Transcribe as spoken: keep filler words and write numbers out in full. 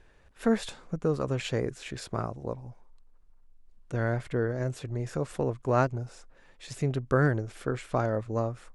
First, with those other shades, she smiled a little. Thereafter answered me so full of gladness, she seemed to burn in the first fire of love.